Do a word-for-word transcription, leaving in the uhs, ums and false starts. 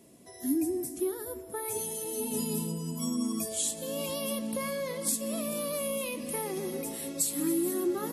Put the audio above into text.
शीतल शीतल छाया